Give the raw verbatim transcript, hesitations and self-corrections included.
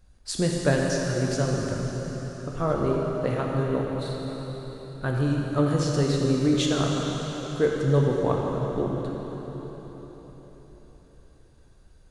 Smith bent and examined them. Apparently, they had no locks, and he unhesitatingly reached out, gripped the knob of one, and pulled.